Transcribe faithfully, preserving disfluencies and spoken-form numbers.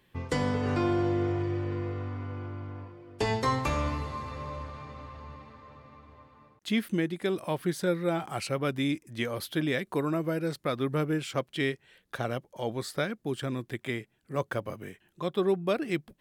Chief medical অফিসাররা আশাবাদী যে অস্ট্রেলিয়ায় করোনা ভাইরাস প্রাদুর্ভাবের সবচেয়ে খারাপ অবস্থায় পৌঁছানো থেকে রক্ষা পাবে। গত রোববার এই